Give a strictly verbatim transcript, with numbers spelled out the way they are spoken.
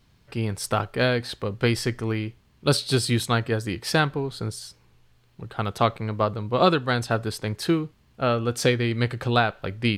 and StockX, but basically, let's just use Nike as the example since we're kind of talking about them. But other brands have this thing too. Uh, let's say they make a collab like Beats.